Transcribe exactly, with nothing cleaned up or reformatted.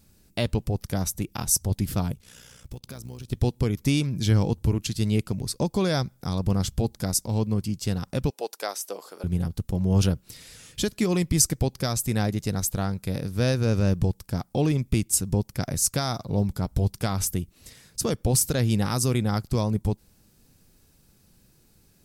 Apple Podcasty a Spotify. Podcast môžete podporiť tým, že ho odporúčite niekomu z okolia alebo náš podcast ohodnotíte na Apple Podcastoch, veľmi nám to pomôže. Všetky olympijské podcasty nájdete na stránke w w w bodka olympic bodka es ká lomka podcasty. Svoje postrehy, názory na aktuálny podcast